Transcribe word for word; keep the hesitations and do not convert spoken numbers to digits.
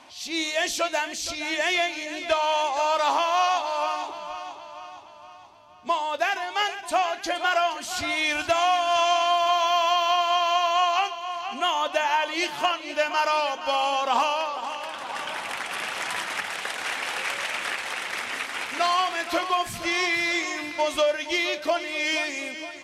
شیعه شدم شیعه این دارها، مادر من تا که مرا شیر داد، ناد علی خوانده مرا بارها. نام تو گفتیم بزرگی کنیم،